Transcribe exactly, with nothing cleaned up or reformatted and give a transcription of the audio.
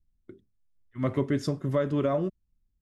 Uma competição que vai durar um.